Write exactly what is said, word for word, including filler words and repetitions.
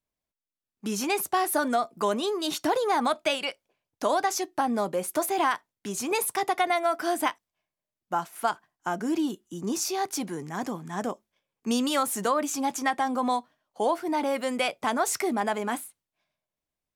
ビジネスパーソンのごにんにひとりが持っている東田出版のベストセラービジネスカタカナ語講座。バッファ、アグリー、イニシアチブなどなど、耳を素通りしがちな単語も豊富な例文で楽しく学べます。